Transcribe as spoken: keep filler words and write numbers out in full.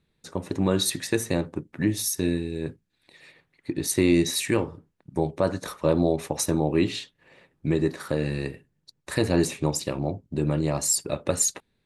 Parce qu'en fait, moi, le succès, c'est un peu plus, euh, que- c'est sûr, bon, pas d'être vraiment forcément riche, mais d'être euh, très à l'aise financièrement, de manière à, s- à pas se